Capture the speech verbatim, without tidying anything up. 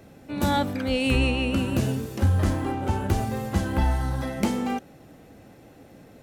Love me.